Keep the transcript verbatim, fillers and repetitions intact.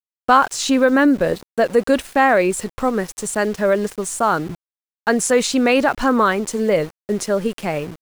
But she remembered that the good fairies had promised to send her a little son, and so she made up her mind to live until he came.